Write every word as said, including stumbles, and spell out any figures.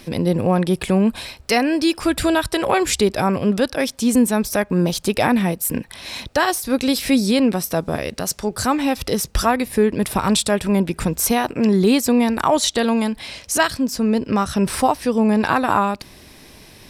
in den Ohren geklungen, denn die Kulturnacht in Ulm steht an und wird euch diesen Samstag mächtig anheizen. Da ist wirklich für jeden was dabei. Das Programmheft ist prall gefüllt mit Veranstaltungen wie Konzerten, Lesungen, Ausstellungen, Sachen zum Mitmachen, Vorführungen aller Art.